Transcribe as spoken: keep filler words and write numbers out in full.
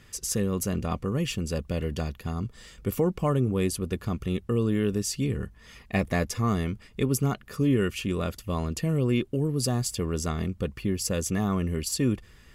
sales and operations at Better dot com before parting ways with the company earlier this year. At that time, it was not clear if she left voluntarily or was asked to resign, but Pierce says now in her suit,